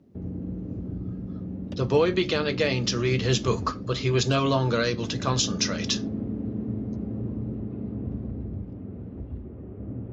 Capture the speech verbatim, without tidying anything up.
The boy began again to read his book, but he was no longer able to concentrate.